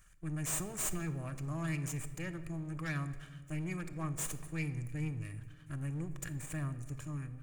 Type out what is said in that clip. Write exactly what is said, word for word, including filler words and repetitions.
When they saw Snow White lying as if dead upon the ground, they knew at once the Queen had been there, and they looked and found the comb.